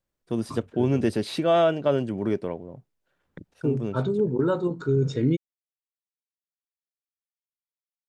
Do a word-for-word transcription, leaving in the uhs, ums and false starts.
저도 진짜 아, 보는데 제 시간 가는 줄 모르겠더라고요. 그 승부는 진짜. 바둑을 몰라도 그 재미